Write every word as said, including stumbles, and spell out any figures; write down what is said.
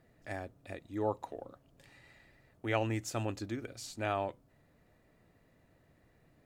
at, at your core. We all need someone to do this. Now,